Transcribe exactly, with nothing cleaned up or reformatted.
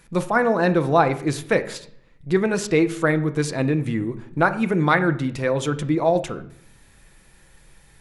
The final end of life is fixed. Given a state framed with this end in view, not even minor details are to be altered.